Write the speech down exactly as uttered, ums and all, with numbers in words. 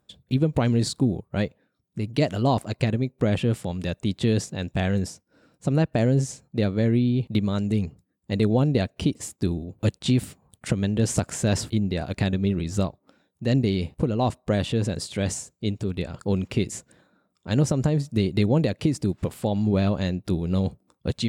even primary school, right? They get a lot of academic pressure from their teachers and parents. Sometimes parents, they are very demanding and they want their kids to achieve tremendous success in their academic result. Then they put a lot of pressures and stress into their own kids. I know sometimes they, they want their kids to perform well and to, you know, achieve